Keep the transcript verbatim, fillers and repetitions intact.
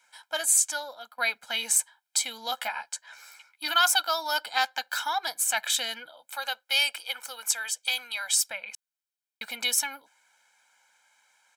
but it's still a great place to look at. You can also go look at the comments section for the big influencers in your space. You can do some